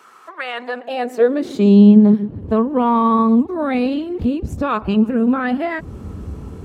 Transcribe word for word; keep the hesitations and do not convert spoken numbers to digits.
Random answer machine. The wrong brain keeps talking through my head.